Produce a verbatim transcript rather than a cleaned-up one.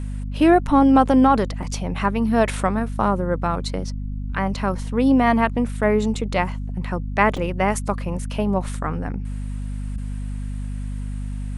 Hereupon Mother nodded at him, having heard from her father about it, and how three men had been frozen to death, and how badly their stockings came off from them.